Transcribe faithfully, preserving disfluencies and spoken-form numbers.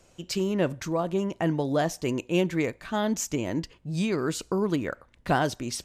eighteen of drugging and molesting Andrea Constand years earlier. Cosby